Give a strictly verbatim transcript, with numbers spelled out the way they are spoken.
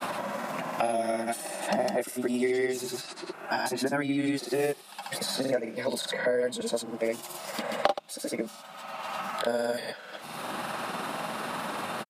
Uh, for years, uh, since I've never used it, just sitting out like house cards or something big. Just like a, uh,